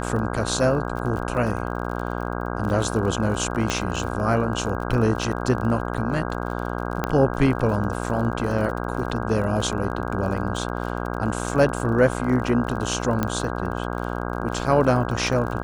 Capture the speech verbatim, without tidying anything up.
from Cassel to Courtrai, and as there was no species of violence or pillage it did not commit, the poor people on the frontier quitted their isolated dwellings and fled for refuge into the strong cities, which held out a shelter